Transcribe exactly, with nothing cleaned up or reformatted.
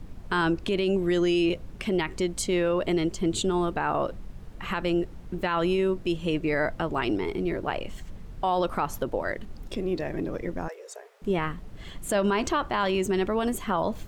um, getting really connected to and intentional about having value behavior alignment in your life all across the board. Can you dive into what your values are? Yeah. So my top values, my number one is health.